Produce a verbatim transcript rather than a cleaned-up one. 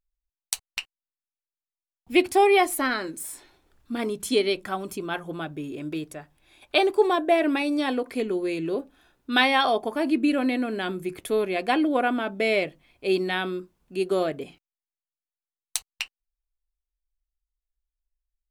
Victoria Sands manitiere kaunti mar Homa Bay e Mbita. En kuma ber ma inyalo kelo welo maya oko ka gibiro neno nam Victoria galuora maber ei nam gi gode.